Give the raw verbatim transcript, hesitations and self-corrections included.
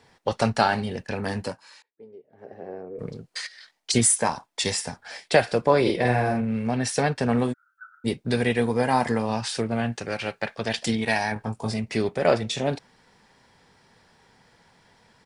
ottanta anni letteralmente. Quindi ehm, ci sta, ci sta. Certo, poi ehm, onestamente non l'ho visto, dovrei recuperarlo assolutamente per, per poterti dire qualcosa in più, però sinceramente